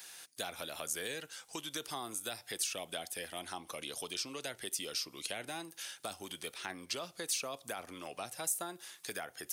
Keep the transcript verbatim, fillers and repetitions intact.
در حال حاضر حدود پانزده پتشاپ در تهران همکاری خودشون رو در پتیا شروع کردند و حدود پنجاه پتشاپ در نوبت هستند که در